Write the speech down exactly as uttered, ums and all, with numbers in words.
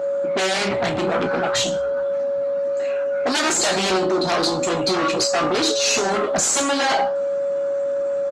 paired antibody production. Another study in two thousand twenty which was published showed a similar